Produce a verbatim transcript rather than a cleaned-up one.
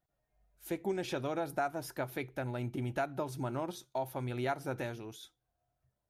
Fer coneixedores dades que afecten la intimitat dels menors o familiars atesos.